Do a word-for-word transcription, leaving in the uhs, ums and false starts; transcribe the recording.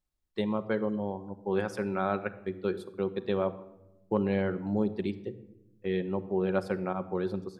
tema, pero no, no podés hacer nada al respecto. Eso creo que te va a poner muy triste, eh, no poder hacer nada por eso. Entonces